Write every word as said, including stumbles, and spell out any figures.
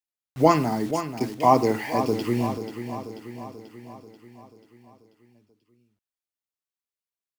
One night, the father had a dream.